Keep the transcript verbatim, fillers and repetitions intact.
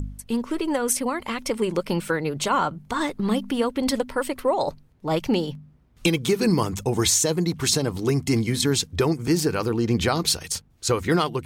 including those who aren't actively looking for a new job, but might be open to the perfect role, like me. In a given month, over seventy percent of LinkedIn users don't visit other leading job sites. So if you're not looking